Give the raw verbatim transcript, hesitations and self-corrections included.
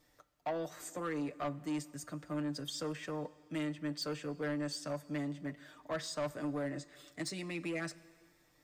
all three of these, these components of social management, social awareness, self-management, or self-awareness. And so you may be asking,